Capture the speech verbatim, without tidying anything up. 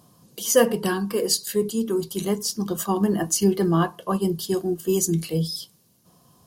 Dieser Gedanke ist für die durch die letzten Reformen erzielte Marktorientierung wesentlich.